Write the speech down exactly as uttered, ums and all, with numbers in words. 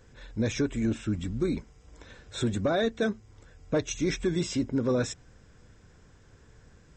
насчет ее судьбы. Судьба эта почти что висит на волоске.